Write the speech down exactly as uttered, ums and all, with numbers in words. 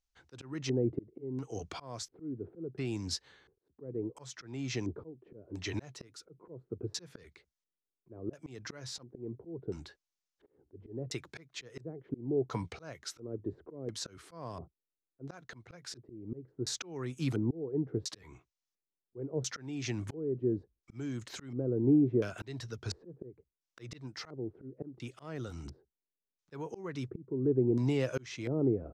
that originated in or passed through the Philippines, spreading Austronesian culture and genetics across the Pacific. Now let me address something important. The genetic picture is actually more complex than I've described so far, and that complexity makes the story even more interesting. When Austronesian voyagers moved through Melanesia and into the Pacific, they didn't travel through empty islands. There were already people living in near Oceania,